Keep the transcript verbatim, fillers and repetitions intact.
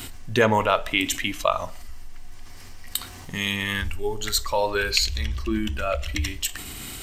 demo.php file. And we'll just call this include.php.